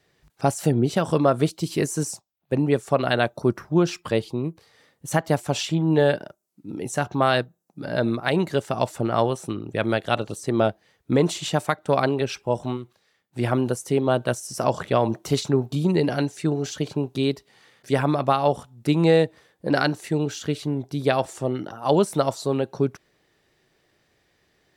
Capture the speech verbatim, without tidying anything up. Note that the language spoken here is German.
Was für mich auch immer wichtig ist, ist, wenn wir von einer Kultur sprechen, es hat ja verschiedene, ich sag mal, ähm, Eingriffe auch von außen. Wir haben ja gerade das Thema menschlicher Faktor angesprochen. Wir haben das Thema, dass es auch ja um Technologien in Anführungsstrichen geht. Wir haben aber auch Dinge in Anführungsstrichen, die ja auch von außen auf so eine Kultur